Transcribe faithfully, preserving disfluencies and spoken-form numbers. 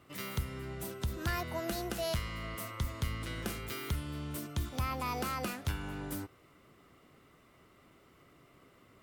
Mai cu minte. La la la la.